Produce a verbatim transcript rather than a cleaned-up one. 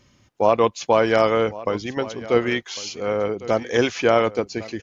war dort zwei Jahre bei Siemens unterwegs, äh, dann elf Jahre tatsächlich